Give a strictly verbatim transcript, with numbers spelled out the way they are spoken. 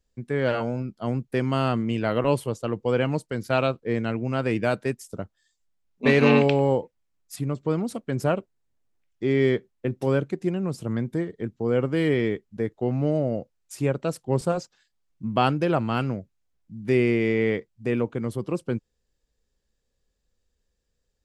a un, a un tema milagroso, hasta lo podríamos pensar a- en alguna deidad extra, Ujú. pero si nos podemos a pensar, eh, el poder que tiene nuestra mente, el poder de, de cómo ciertas cosas van de la mano de, de lo que nosotros pensamos